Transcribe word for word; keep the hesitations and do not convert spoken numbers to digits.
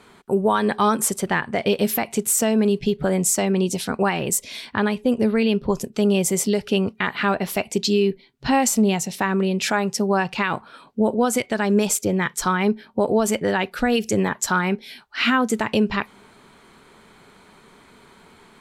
one answer to that, that it affected so many people in so many different ways. And I think the really important thing is, is looking at how it affected you personally as a family and trying to work out, what was it that I missed in that time? What was it that I craved in that time? How did that impact